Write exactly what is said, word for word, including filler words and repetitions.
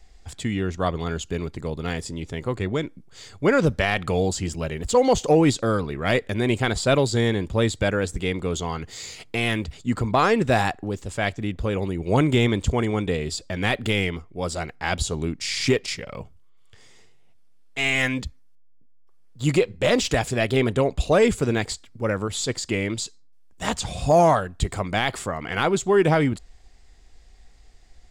two years Robin Lehner's been with the Golden Knights, and you think, okay, when when are the bad goals he's letting? It's almost always early, right? And then he kind of settles in and plays better as the game goes on. And you combined that with the fact that he'd played only one game in twenty-one days, and that game was an absolute shit show. And you get benched after that game and don't play for the next, whatever, six games. That's hard to come back from. And I was worried how he would